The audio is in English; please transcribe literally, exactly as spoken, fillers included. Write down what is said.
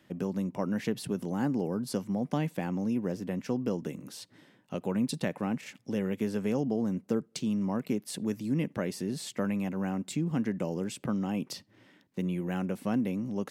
building partnerships with landlords of multifamily residential buildings. According to TechCrunch, Lyric is available in thirteen markets with unit prices starting at around two hundred dollars per night. The new round of funding looks